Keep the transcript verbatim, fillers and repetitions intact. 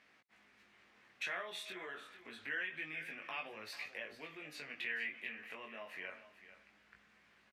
Charles Stewart was buried beneath an obelisk at Woodland Cemetery in Philadelphia.